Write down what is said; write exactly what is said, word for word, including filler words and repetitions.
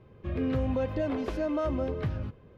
නුඹට මිස මම